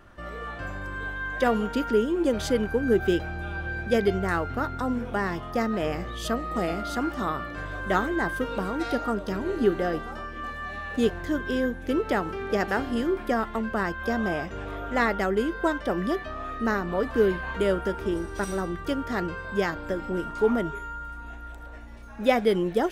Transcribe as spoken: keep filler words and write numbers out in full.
Trong triết lý nhân sinh của người Việt, gia đình nào có ông, bà, cha mẹ sống khỏe, sống thọ, đó là phước báo cho con cháu nhiều đời. Việc thương yêu, kính trọng và báo hiếu cho ông bà, cha mẹ là đạo lý quan trọng nhất mà mỗi người đều thực hiện bằng lòng chân thành và tự nguyện của mình. Gia đình giáo